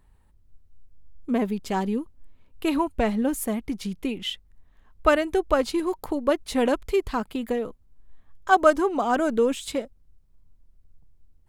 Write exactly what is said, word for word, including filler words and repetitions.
મેં વિચાર્યું કે હું પહેલો સેટ જીતીશ, પરંતુ પછી હું ખૂબ જ ઝડપથી થાકી ગયો. આ બધો મારો દોષ છે.